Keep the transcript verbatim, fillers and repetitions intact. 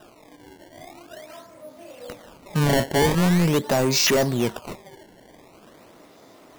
Неопознанный летающий объект.